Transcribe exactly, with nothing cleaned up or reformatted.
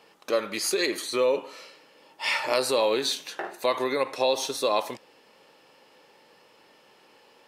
Gotta be safe. So, as always, fuck, we're gonna polish this off.